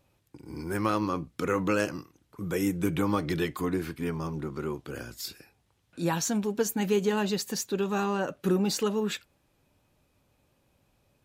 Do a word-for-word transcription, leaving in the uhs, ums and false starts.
Nemám problém být doma kdekoliv, kde mám dobrou práci. Já jsem vůbec nevěděla, že jste studoval průmyslovou školu.